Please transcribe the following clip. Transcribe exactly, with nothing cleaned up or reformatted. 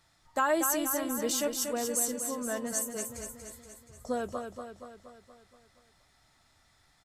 Diocesan bishops wear the simple monastic kirpan.